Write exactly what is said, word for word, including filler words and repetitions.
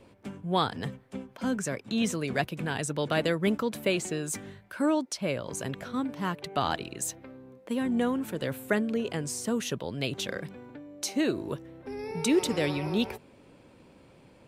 one. Pugs are easily recognizable by their wrinkled faces, curled tails, and compact bodies. They are known for their friendly and sociable nature. two. Due to their unique